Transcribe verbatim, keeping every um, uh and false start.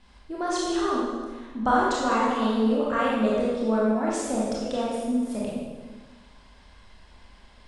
You must be home. But while hanging you, I admit that you are more sinned against than sinning.